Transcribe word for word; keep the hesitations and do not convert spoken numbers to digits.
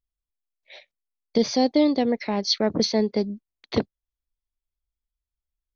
The Southern Democrats represented the